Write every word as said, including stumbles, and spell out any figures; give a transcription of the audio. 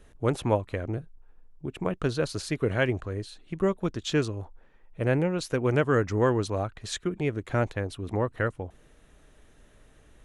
One small cabinet, which might possess a secret hiding place, he broke with the chisel, and I noticed that whenever a drawer was locked, his scrutiny of the contents was more careful.